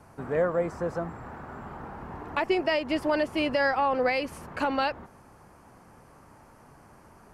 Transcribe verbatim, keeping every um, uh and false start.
Their racism? I think they just want to see their own race come up.